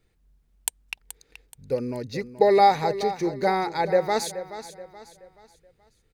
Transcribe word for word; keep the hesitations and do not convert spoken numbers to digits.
Dɔnɔdzikpɔla hatsotso gã aɖe va